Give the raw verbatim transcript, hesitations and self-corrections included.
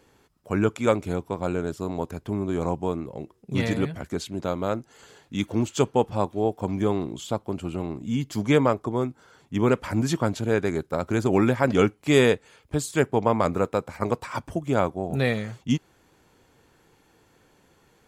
권력기관 개혁과 관련해서 뭐 대통령도 여러 번 의지를 예. 밝혔습니다만 이 공수처법하고 검경 수사권 조정 이 두 개만큼은 이번에 반드시 관철해야 되겠다. 그래서 원래 한 열 개 패스트트랙 법안 만들었다 다른 거 다 포기하고 네. 이